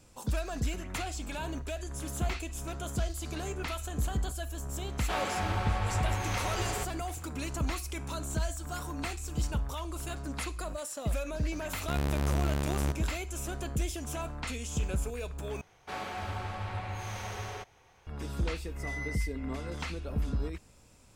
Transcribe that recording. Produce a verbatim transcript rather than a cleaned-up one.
Auch wenn man jede Gleiche allein im Battle recycelt, wird das einzige Label, was ein Zeit das F S C-Zeichen. Ich dachte, Kolle ist ein aufgeblähter Muskelpanzer, also warum nennst du dich nach braun gefärbtem Zuckerwasser? Wenn man ihn mal fragt, wer Cola-Dosengerät ist, hört er dich und sagt, dich in der Sojabohnen. Ich will euch jetzt noch ein bisschen Knowledge mit auf den Weg.